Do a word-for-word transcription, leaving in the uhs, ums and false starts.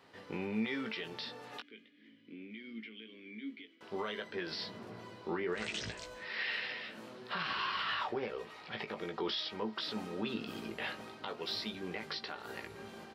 Nugent could nuge a little nougat right up his rear end. Ah, well, I think I'm gonna go smoke some weed. I will see you next time.